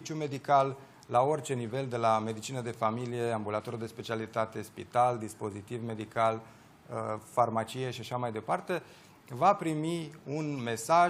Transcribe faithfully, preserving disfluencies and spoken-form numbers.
medical la orice nivel, de la medicină de familie, ambulator de specialitate, spital, dispozitiv medical, farmacie și așa mai departe, va primi un mesaj